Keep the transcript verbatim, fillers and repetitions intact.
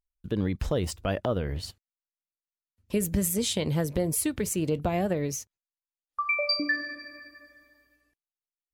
has been replaced by others. His position has been superseded by others.